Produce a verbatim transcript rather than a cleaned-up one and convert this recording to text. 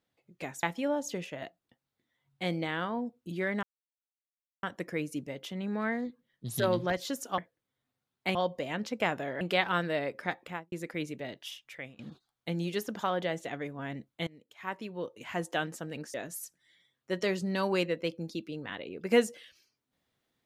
guess Steph, you lost your shit. And now you're not, not the crazy bitch anymore. Mm-hmm. So let's just all, all band together and get on the Kathy's a crazy bitch train. And you just apologize to everyone. And Kathy will has done something just that there's no way that they can keep being mad at you. Because